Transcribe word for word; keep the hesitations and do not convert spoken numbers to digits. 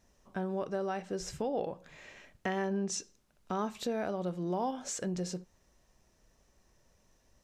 and what their life is for. And after a lot of loss and disappointment,